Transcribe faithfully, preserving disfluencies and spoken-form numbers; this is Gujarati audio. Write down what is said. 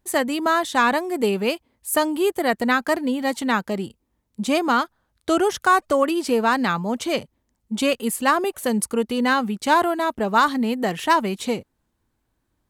સદીમાં શારંગદેવે સંગીત રત્નાકરની રચના કરી, જેમાં તુરુષ્કા તોડી જેવા નામો છે, જે ઇસ્લામિક સંસ્કૃતિના વિચારોના પ્રવાહને દર્શાવે છે.